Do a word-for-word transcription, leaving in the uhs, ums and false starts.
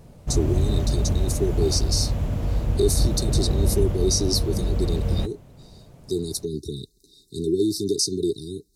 to win and touch all four bases. If he touches all four bases without getting out, then that's one point. And the way you can get somebody out